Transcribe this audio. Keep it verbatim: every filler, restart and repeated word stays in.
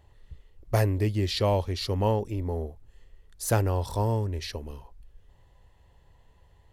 بنده شاه شماییم و ثناخوان شما.